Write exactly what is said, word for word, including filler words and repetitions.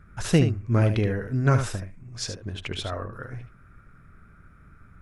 "A thing, my dear, nothing," said Mister Sowerberry.